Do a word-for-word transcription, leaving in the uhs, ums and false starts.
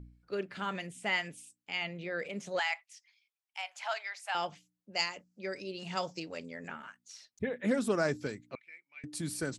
good common sense and your intellect and tell yourself that you're eating healthy when you're not. Here, here's what I think. Okay, my two cents.